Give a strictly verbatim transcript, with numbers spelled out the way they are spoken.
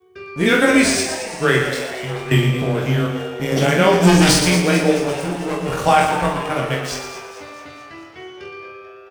These are going to be great for here. And I know this team label with the class are kind of mixed.